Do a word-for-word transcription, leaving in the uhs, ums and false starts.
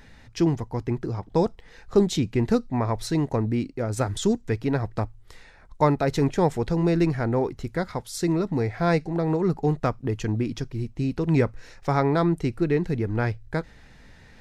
chung và có tính tự học tốt. Không chỉ kiến thức mà học sinh còn bị uh, giảm sút về kỹ năng học tập. Còn tại trường Trung học phổ thông Mê Linh, Hà Nội thì các học sinh lớp mười hai cũng đang nỗ lực ôn tập để chuẩn bị cho kỳ thi tốt nghiệp. Và hàng năm thì cứ đến thời điểm này, các